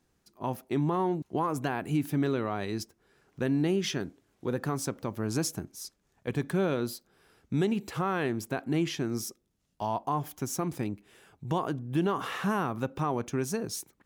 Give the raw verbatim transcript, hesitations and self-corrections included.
of Imam was that he familiarized the nation with the concept of resistance. It occurs many times that nations are after something but do not have the power to resist.